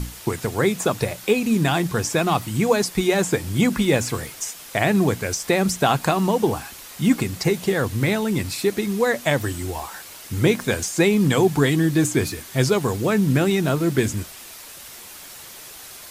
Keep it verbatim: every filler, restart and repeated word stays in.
with rates up to eighty-nine percent off U S P S and U P S rates. And with the Stamps dot com mobile app, you can take care of mailing and shipping wherever you are. Make the same no-brainer decision as over one million other businesses.